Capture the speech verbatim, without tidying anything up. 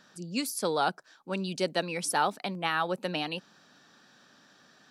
used to look when you did them yourself and now with the mani?